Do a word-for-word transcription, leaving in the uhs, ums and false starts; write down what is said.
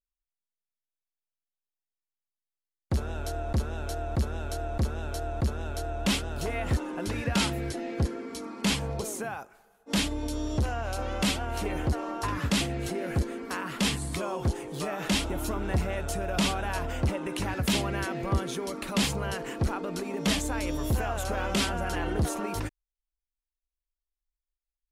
I lead off. What's up? Here I, here I go. Yeah, yeah. From the head to the heart, I head to California. Bonjour coastline, probably the best I ever felt. Scribe lines on that loose leaf.